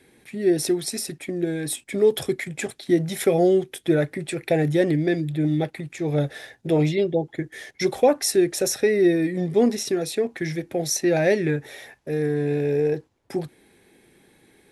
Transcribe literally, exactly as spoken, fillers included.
Puis euh, c'est aussi c'est une, c'est une autre culture qui est différente de la culture canadienne et même de ma culture euh, d'origine. Donc euh, je crois que, c'est- que ça serait euh, une bonne destination que je vais penser à elle euh, pour